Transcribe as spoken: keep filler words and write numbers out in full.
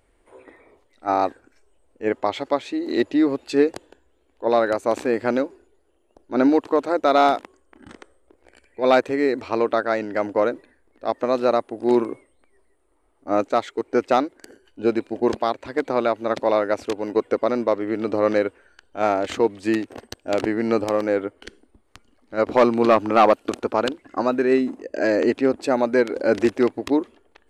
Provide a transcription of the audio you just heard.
আর এর পাশাপাশি এটিও হচ্ছে কলার গাছ আছে এখানেও। মানে মোট কথায় তারা কলাই থেকে ভালো টাকা ইনকাম করেন। তো আপনারা যারা পুকুর চাষ করতে চান, যদি পুকুর পার থাকে তাহলে আপনারা কলার গাছ রোপণ করতে পারেন, বা বিভিন্ন ধরনের সবজি, বিভিন্ন ধরনের ফলমূল আপনারা আবাদ করতে পারেন। আমাদের এই এটি হচ্ছে আমাদের দ্বিতীয় পুকুর।